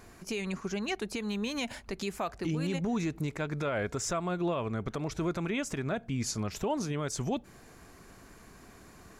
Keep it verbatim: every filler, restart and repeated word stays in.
Детей у них уже нету, тем не менее, такие факты и были. И не будет никогда, это самое главное, потому что в этом реестре написано, что он занимается вот...